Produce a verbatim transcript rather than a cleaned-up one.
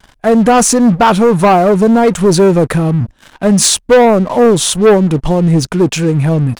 and thus in battle vile the knight was overcome, and spawn all swarmed upon his glittering helmet.